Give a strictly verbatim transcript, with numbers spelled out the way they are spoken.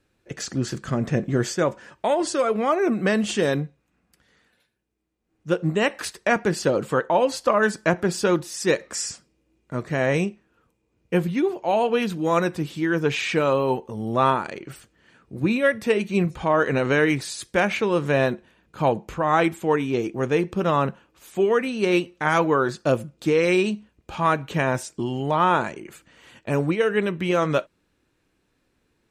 exclusive content yourself. Also, I wanted to mention the next episode for All Stars episode six. Okay? If you've always wanted to hear the show live, we are taking part in a very special event called Pride forty-eight, where they put on forty-eight hours of gay podcasts live. And we are going to be on the